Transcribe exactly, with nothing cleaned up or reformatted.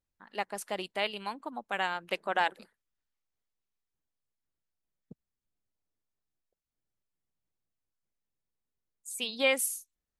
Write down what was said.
la cascarita de limón como para decorarla. Sí, y es,